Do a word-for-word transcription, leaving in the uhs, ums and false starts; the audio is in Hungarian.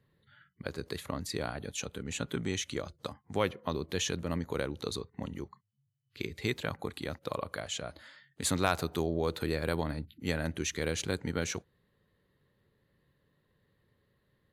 betett egy francia ágyat, stb. stb. És kiadta. Vagy adott esetben, amikor elutazott mondjuk két hétre, akkor kiadta a lakását. Viszont látható volt, hogy erre van egy jelentős kereslet, mivel sok